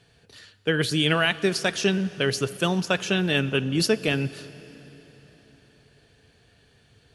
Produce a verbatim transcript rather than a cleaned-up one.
There's the interactive section, there's the film section, and the music, and